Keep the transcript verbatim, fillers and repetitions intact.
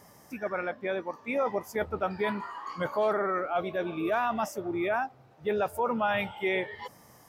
para la actividad deportiva, por cierto, también mejor habitabilidad, más seguridad, y en la forma en que